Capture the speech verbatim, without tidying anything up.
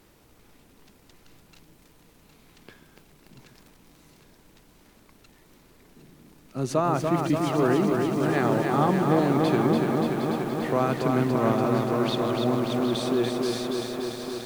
Isaiah fifty-three. Now, I'm going to try to memorize verses one through six.